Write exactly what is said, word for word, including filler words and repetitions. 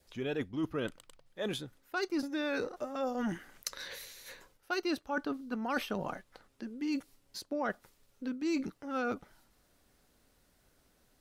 Genetic blueprint. Anderson. Fight is the um, fight is part of the martial art, the big sport, the big uh,